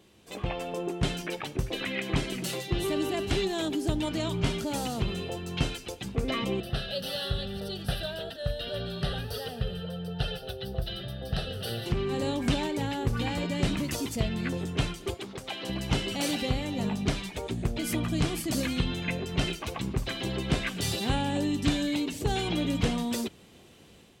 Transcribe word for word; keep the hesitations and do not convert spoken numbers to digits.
Ça vous a plu, hein? Vous en demandez encore? Eh bien, écoutez l'histoire de Bonnie et Clyde. Alors voilà, Clyde a une petite amie. Elle est belle, et son prénom c'est Bonnie. À eux deux, ils forment le gang.